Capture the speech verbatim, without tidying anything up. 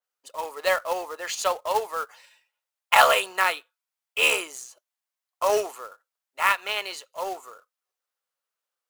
It's over. They're over. They're so over. L A Knight is over. That man is over.